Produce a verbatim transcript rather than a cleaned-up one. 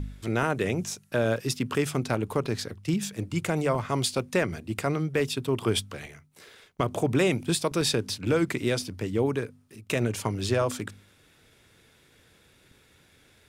nadenkt, uh, is die prefrontale cortex actief en die kan jouw hamster temmen. Die kan hem een beetje tot rust brengen. Maar het probleem, dus dat is het leuke eerste periode. Ik ken het van mezelf. Ik